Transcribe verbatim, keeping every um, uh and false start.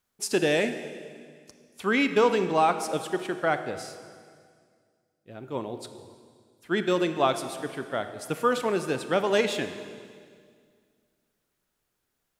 Today, three building blocks of Scripture practice. Yeah, I'm going old school. Three building blocks of Scripture practice. The first one is this: revelation.